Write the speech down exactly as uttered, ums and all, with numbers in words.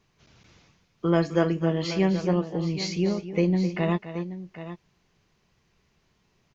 Les deliberacions de la Comissió tenen caràcter